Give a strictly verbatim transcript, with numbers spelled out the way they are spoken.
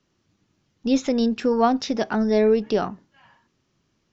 Listening to Wanted on the radio.